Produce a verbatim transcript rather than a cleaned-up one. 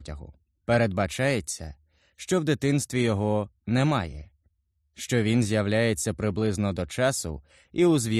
протягу. Передбачається, що в дитинстві його немає, що він з'являється приблизно до часу і у зв'язку